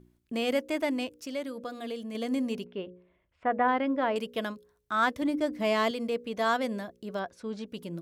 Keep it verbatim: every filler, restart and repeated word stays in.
നേരത്തെ തന്നെ ചില രൂപങ്ങളിൽ നിലനിന്നിരിക്കെ, സദാരംഗ് ആയിരിക്കണം ആധുനിക ഖയാലിന്റെ പിതാവെന്ന് ഇവ സൂചിപ്പിക്കുന്നു.